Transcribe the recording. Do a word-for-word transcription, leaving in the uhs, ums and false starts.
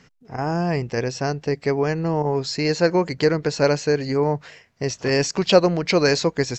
Ah, interesante, qué bueno. Sí, es algo que quiero empezar a hacer yo. Este, he escuchado mucho de eso que se